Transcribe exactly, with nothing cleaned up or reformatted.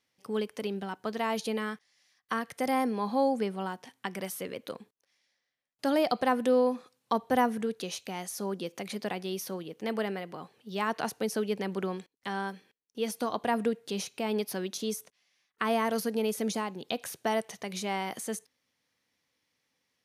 kvůli kterým byla podrážděná a které mohou vyvolat agresivitu. Tohle je opravdu, opravdu těžké soudit, takže to raději soudit nebudeme, nebo já to aspoň soudit nebudu. Je to opravdu těžké něco vyčíst a já rozhodně nejsem žádný expert, takže se